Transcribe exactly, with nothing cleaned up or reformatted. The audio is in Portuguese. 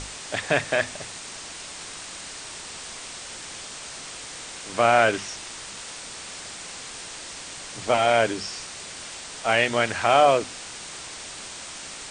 Vários. Vários. A Amy Winehouse.